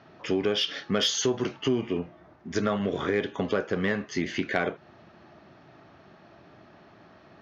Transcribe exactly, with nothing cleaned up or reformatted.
alturas, mas sobretudo de não morrer completamente e ficar